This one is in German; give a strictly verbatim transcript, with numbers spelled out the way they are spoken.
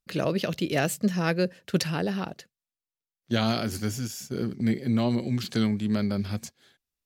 glaube ich, auch die ersten Tage total hart. Ja, also das ist eine enorme Umstellung, die man dann hat.